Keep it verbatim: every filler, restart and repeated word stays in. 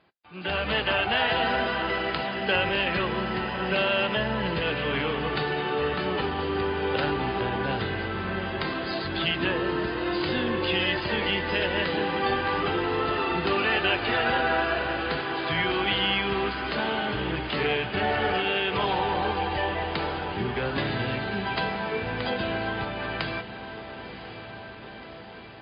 ダメだね、ダメよ、ダメなのよ。あんたが好きで好きすぎて、どれだけ強いお酒でも歪めない。